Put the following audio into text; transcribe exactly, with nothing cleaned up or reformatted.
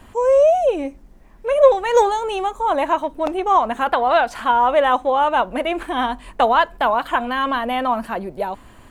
เฮ้ยไม่รู้ไม่รู้เรื่องนี้มาก่อนเลยค่ะขอบคุณที่บอกนะคะแต่ว่าแบบช้าไปแล้วเพราะว่าแบบไม่ได้มาแต่ว่าแต่ว่าครั้งหน้ามาแน่นอนค่ะหยุดยาว